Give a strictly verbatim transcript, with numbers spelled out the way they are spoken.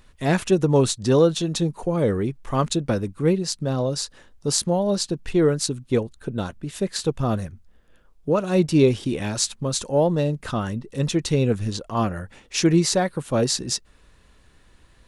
After the most diligent inquiry, prompted by the greatest malice, the smallest appearance of guilt could not be fixed upon him. What idea, he asked, must all mankind entertain of his honor, should he sacrifice his